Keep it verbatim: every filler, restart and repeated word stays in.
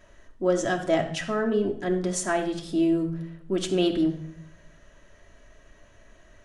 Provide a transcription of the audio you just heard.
was of that charming undecided hue which may be